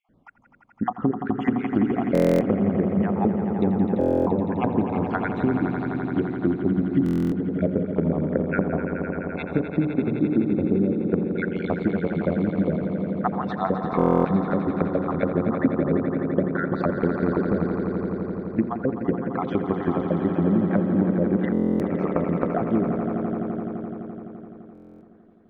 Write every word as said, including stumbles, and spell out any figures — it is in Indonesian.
Makhluk kecil itu yang yang yang sangat sulit, yaitu pemimpin ada kemampuan seperti itu tidak boleh terrealisasi atau tidak tidak. Namun sekarang kita ditempatkan dengan tidak dan satu kebetulan di mana dia kasus persidangan itu meningkat menjadi seperti terakhir.